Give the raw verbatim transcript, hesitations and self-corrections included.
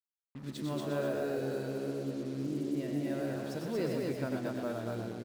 Być może nie, nie obserwuję zwykle kanału.